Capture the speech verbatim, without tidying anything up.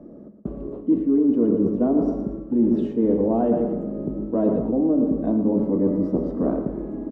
If you enjoyed these drums, please share, like, write a comment and don't forget to subscribe.